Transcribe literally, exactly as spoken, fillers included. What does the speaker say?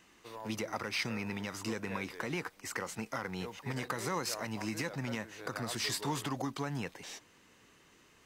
Видя обращенные на меня взгляды моих коллег из Красной Армии, мне казалось, они глядят на меня, как на существо с другой планеты.